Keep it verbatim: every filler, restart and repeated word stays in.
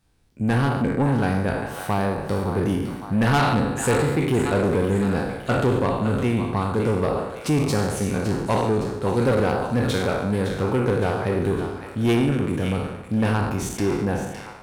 ꯅꯍꯥꯛꯅ ꯑꯣꯟꯂꯥꯏꯟꯗ ꯐꯥꯏꯜ ꯇꯧꯔꯕꯗꯤ ꯅꯍꯥꯛꯅ ꯁꯔꯇꯤꯐꯤꯀꯦꯠ ꯑꯗꯨꯒ ꯂꯣꯏꯅꯅ ꯑꯇꯣꯞꯄ ꯃꯇꯦꯡ ꯄꯥꯡꯒꯗꯧꯕ ꯆꯦ-ꯆꯥꯡꯁꯤꯡ ꯑꯗꯨ ꯑꯞꯂꯣꯗ ꯇꯧꯒꯗꯕ꯭ꯔꯥ ꯅꯠꯇ꯭ꯔꯒ ꯃꯦꯜ ꯇꯧꯒꯗꯕ꯭ꯔꯥ ꯍꯥꯏꯕꯗꯨ ꯌꯦꯡꯅꯕꯒꯤꯗꯃꯛ ꯅꯍꯥꯛꯀꯤ ꯁ꯭ꯇꯦꯠꯅ